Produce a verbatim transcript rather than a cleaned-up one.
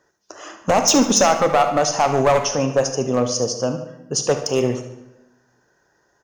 That circus acrobat must have a well-trained vestibular system, the spectator